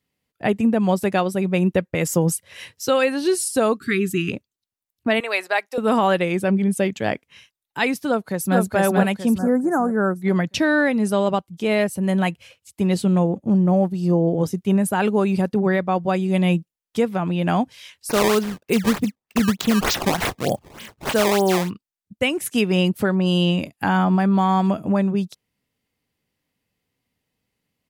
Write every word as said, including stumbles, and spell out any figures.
I think the most I got was like veinte pesos. So it's just so crazy. But anyways, back to the holidays. I'm getting sidetracked. I used to love Christmas, love but Christmas, when I Christmas, came here, you know, you're you're mature and it's all about the gifts. And then like, si tienes un, no, un novio or si tienes algo, you have to worry about what you're going to give them, you know? So it, it, it became stressful. So Thanksgiving for me, uh, my mom, when we